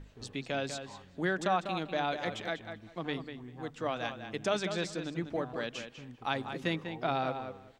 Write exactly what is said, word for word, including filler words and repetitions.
is because we're talking about, actually, I, let me withdraw that. It does exist in the Newport Bridge. I think uh,